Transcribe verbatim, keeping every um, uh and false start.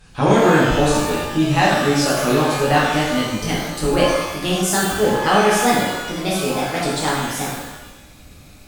However impulsively, he had reached such triumphs without definite intent. To wit, to gain some clue, however slender, to the mystery of that wretched child himself.